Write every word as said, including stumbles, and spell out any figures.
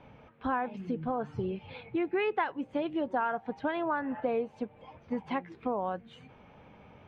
Privacy policy. You agreed that we save your data for twenty-one days to detect frauds.